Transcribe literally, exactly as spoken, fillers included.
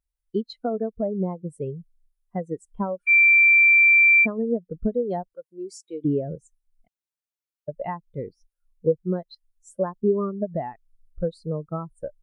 Each Photoplay magazine has its California telling of the putting up of new studios, of actors, with much slap you on the back personal gossip.